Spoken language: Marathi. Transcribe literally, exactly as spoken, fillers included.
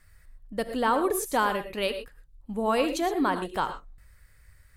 the cloud Star Trek Voyager मालिका